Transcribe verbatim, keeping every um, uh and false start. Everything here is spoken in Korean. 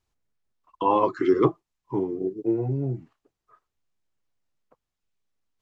아, 그래요? 어,